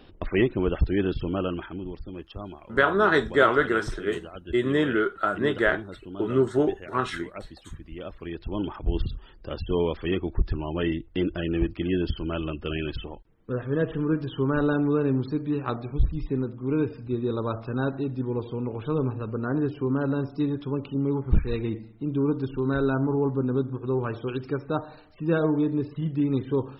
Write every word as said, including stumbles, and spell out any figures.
Bernard Edgar Legresselet est né le à Néguac, au Nouveau-Brunswick. madaxweynaha jamhuuriyadda Somaliland mudane Muuse Biixi Cabdi xuskii sanad guurada sideed iyo labaatanaad ee dib u soo noqoshada madaxbannaanida Somaliland sideed iyo tobankii May wuxuu sheegay in dawladda Somaliland mar walba nabad buuxda u hayso cid kasta sida awgeedna sii deynayso